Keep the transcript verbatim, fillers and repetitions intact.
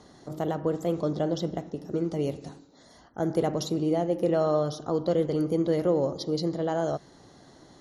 forzar la puerta encontrándose prácticamente abierta. Ante la posibilidad de que los autores del intento de robo se hubiesen trasladado